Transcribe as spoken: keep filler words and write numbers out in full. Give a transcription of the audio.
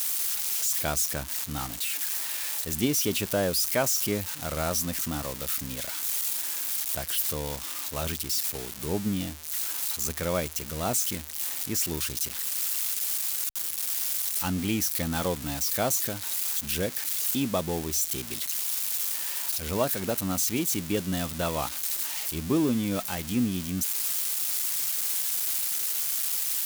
Сказка на ночь. Здесь я читаю сказки разных народов мира. Так что ложитесь поудобнее, закрывайте глазки и слушайте. Английская народная сказка «Джек и бобовый стебель». Жила когда-то на свете бедная вдова, и был у нее один единственный